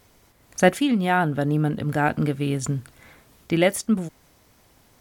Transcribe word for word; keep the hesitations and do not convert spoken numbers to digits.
Seit vielen Jahren war niemand im Garten gewesen. Die letzten Bewohner